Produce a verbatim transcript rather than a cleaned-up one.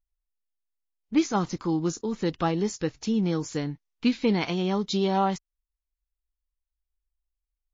This article was authored by Lisbeth T. Nielsen, Gufinna A L G R S.